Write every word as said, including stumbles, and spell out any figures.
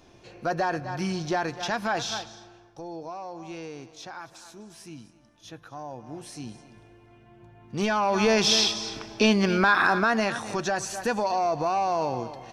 و در دیگر کفش غوغای چه افسوسی چه کابوسی. نیایش این مأمن خجسته و آباد،